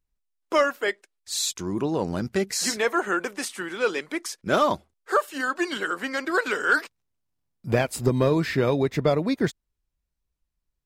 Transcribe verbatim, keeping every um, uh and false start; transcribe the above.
Perfect. Strudel Olympics? You never heard of the Strudel Olympics? No. Herf you're been lurving under a lurg? That's the Mo Show, which about a week or so